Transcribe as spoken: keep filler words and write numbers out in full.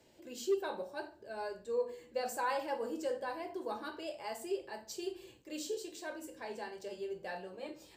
कृषि का बहुत जो व्यवसाय है वही चलता है, तो वहाँ पे ऐसी अच्छी कृषि शिक्षा भी सिखाई जानी चाहिए विद्यालयों में,